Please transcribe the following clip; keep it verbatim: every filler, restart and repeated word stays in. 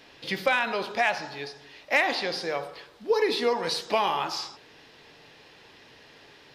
You find those passages, ask yourself, what is your response